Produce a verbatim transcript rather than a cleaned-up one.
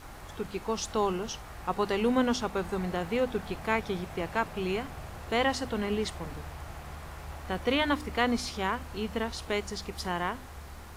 τουρκικός στόλος, αποτελούμενος από εβδομήντα δύο τουρκικά και αιγυπτιακά πλοία, πέρασε τον Ελίσπονδο. Τα τρία ναυτικά νησιά, Ύδρα, Σπέτσες και Ψαρά,